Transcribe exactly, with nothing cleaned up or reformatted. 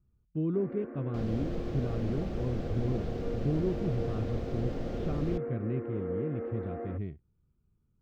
Polo کے قوانین کھلاڑیوں اور گھوڑوں دونوں کی حفاظت کو شامل کرنے کے لیے لکھے جاتے ہیں۔